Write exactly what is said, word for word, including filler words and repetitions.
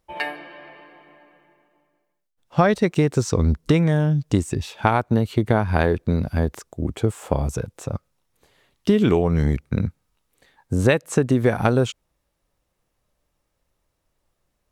Heute geht es um Dinge, die sich hartnäckiger halten als gute Vorsätze. Die Lohnmythen. Sätze, die wir alle